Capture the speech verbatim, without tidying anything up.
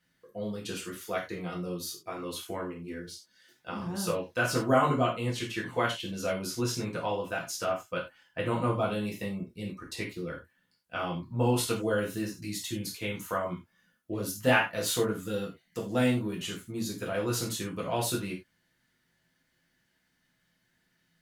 only just reflecting on those on those forming years. Um, wow. So that's a roundabout answer to your question, as I was listening to all of that stuff, but I don't know about anything in particular. Um, most of where this, these tunes came from was that as sort of the, the language of music that I listened to, but also the